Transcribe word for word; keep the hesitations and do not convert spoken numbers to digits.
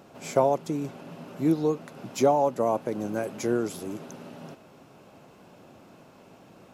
Shawty, you look jaw-dropping in that jersey.